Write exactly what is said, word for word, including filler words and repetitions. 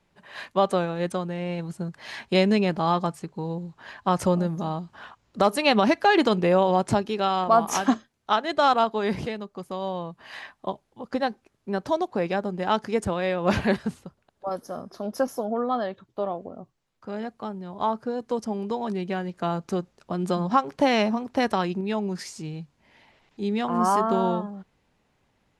맞아요. 예전에 무슨 예능에 나와가지고, 아, 저는 맞아. 막, 나중에 막 헷갈리던데요. 막 자기가 막 아니, 맞아. 아니다라고 얘기해놓고서, 어, 뭐 그냥, 그냥 터놓고 얘기하던데, 아, 그게 저예요. 말하면서. 맞아. 정체성 혼란을 겪더라고요. 그러니까요. 아, 그 또 정동원 얘기하니까 저 완전 음. 황태, 황태다. 임영웅 씨. 임영웅 씨도 아,